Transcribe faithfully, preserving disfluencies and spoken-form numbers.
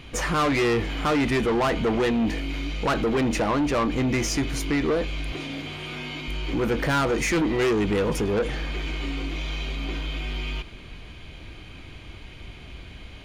It's how you how you do the like the wind like the wind challenge on Indy Super Speedway with a car that shouldn't really be able to do it.